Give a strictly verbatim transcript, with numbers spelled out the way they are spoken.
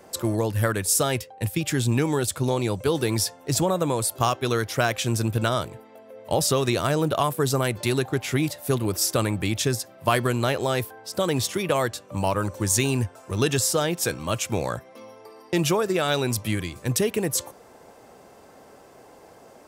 UNESCO World Heritage Site and features numerous colonial buildings, is one of the most popular attractions in Penang. Also, the island offers an idyllic retreat filled with stunning beaches, vibrant nightlife, stunning street art, modern cuisine, religious sites, and much more. Enjoy the island's beauty and take in its